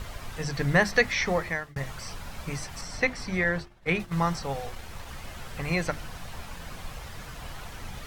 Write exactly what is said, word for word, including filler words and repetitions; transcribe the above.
is a domestic shorthair mix. He's six years, eight months old, and he is a